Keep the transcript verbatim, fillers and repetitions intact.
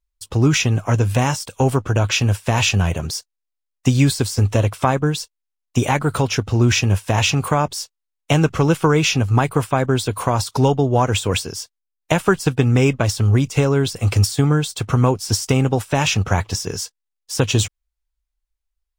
pollution are the vast overproduction of fashion items, the use of synthetic fibers, the agriculture pollution of fashion crops, and the proliferation of microfibers across global water sources. Efforts have been made by some retailers and consumers to promote sustainable fashion practices, such as